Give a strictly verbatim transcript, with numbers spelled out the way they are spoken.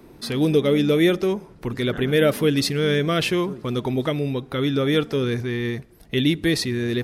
Segundo cabildo abierto, porque la primera fue el diecinueve de mayo, cuando convocamos un cabildo abierto desde el I P E S y desde el